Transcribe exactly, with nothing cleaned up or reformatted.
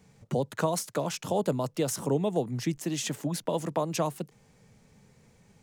Podcast-Gast gekommen, der Matthias Krumme, der beim Schweizerischen Fußballverband arbeitet.